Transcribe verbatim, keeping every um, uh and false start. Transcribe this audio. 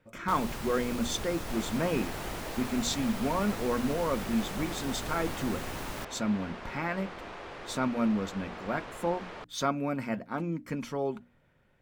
Count where a mistake was made. We can see one or more of these reasons tied to it. Someone panicked, someone was neglectful, someone had uncontrolled